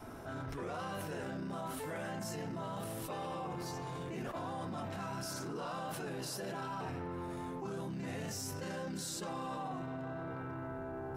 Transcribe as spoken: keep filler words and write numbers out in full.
Brother, my friends and my foes, and all my past lovers that I will miss them so.